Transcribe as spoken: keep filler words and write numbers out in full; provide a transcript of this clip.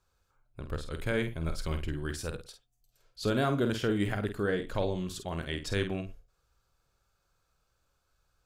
Then press OK, and that's going to reset it. So now I'm going to show you how to create columns on a table.